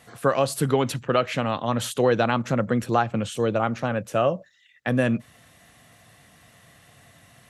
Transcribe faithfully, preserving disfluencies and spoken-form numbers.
for us to go into production on, on a story that I'm trying to bring to life and a story that I'm trying to tell. And then